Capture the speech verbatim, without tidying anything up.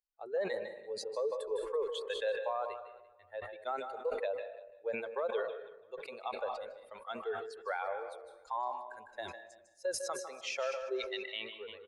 Olenin was about to approach the dead body and had begun to look at it when the brother, looking up at him from under his brows with calm contempt, says something sharply and angrily.